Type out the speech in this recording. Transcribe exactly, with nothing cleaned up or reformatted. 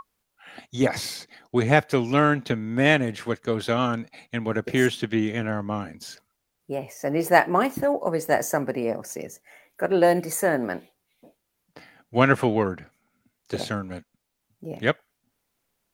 Yes, we have to learn to manage what goes on in what appears yes. to be in our minds. Yes, and is that my thought or is that somebody else's? Got to learn discernment. Wonderful word, discernment. Yeah. yeah. Yep.